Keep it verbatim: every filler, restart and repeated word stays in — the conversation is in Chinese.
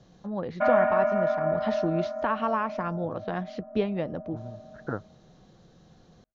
沙漠也是正儿八经的沙漠，它属于撒哈拉沙漠了，虽然是边缘的部分。是。